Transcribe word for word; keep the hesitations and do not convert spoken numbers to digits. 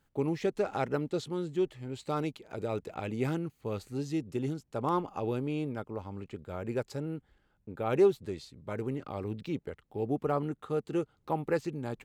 کنۄہ شیتھ تہٕ ارنمتھس منٛز دِیُت ہندوستانٕکۍ عدالتِ عالیہ ہَن فٲصلہٕ زِ دِلہِ ہٕنٛز تمام عوٲمی نقل و حملٕچہِ گاڑِ گژھَن گاڑٮ۪و دٔسۍ بڑوٕنہِ آلوٗدگی پٮ۪ٹھ قوبوٗ پرٛاونہٕ خٲطرٕ کمپریسڈ نیچرل